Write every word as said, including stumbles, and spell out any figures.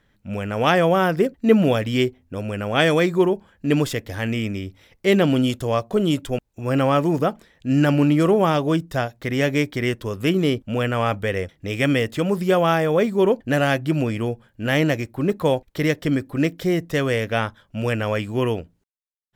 Mwena wayo wa thĩ nĩ mwariĩ, no mwena wayo wa igũrũ nĩ mũceke hanini. Ĩna mũnyito wa kũnyitwo mwena wa thutha na mũniũrũ wa gũita kĩrĩa gĩkĩrĩtwo thĩinĩ mwena wa mbere. Nĩ igemetio mũthia wayo wa igũrũ na rangi mũirũ na ĩna gĩkunĩko kĩrĩa kĩmĩkunĩkĩte wega mwena wa igũrũ.